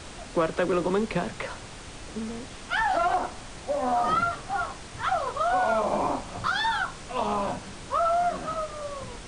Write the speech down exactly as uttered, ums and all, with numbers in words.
Guarda quello come incarca.